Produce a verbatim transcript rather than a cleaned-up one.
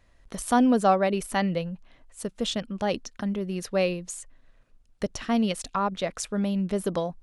The sun was already sending sufficient light under these waves. The tiniest objects remained visible,